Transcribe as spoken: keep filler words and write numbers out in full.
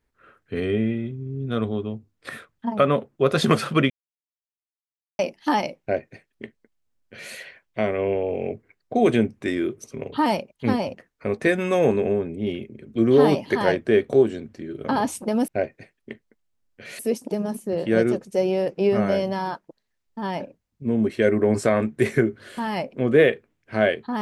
ええ、なるほど。はい。あの、私もサプリ、はい。はい。はい。あの、光順っていう、その、はい。うん、はい。あの、天皇の王に、潤うっはい。はい。て書いて、光順っていう、ああ、の、知ってます。はい。知ってます。めちゃヒアル、くちゃ有、有はい。名な。はい。飲むヒアルロン酸っていうはい。ので、はい。はい。